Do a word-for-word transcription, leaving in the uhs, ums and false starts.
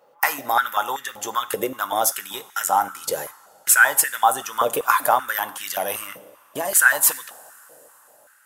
ऐ ईमान वालों, जब जुमा के दिन नमाज के लिए अजान दी जाए। इस आयत से नमाज जुमा के अहकाम बयान किए जा रहे हैं। यहाँ इस आयत से